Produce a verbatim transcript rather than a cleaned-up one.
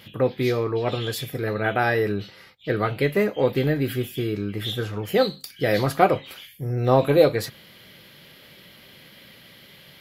propio lugar donde se celebrará el, el banquete, o tiene difícil, difícil solución. Y además, claro, no creo que sea